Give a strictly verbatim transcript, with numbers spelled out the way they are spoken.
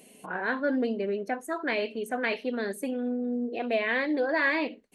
Đó, hơn mình để mình chăm sóc này, thì sau này khi mà sinh em bé nữa ra ấy